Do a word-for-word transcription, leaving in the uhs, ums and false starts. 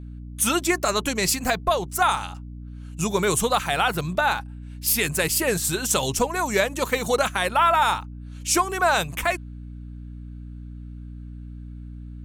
直接打到对面心态爆炸。如果没有抽到海拉怎么办？现在限时首充六元就可以获得海拉啦！兄弟们，开！